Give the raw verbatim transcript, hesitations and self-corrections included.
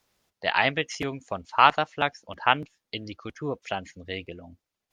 Der Einbeziehung von Faserflachs und Hanf in die Kulturpflanzenregelung.